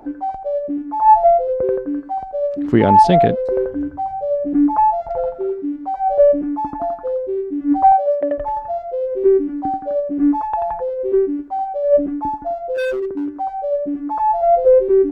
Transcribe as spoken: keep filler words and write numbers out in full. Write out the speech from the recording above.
If we unsync it,